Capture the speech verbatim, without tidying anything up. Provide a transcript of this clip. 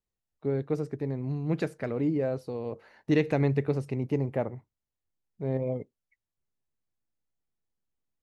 co- cosas que tienen muchas calorías o directamente cosas que ni tienen carne. Eh,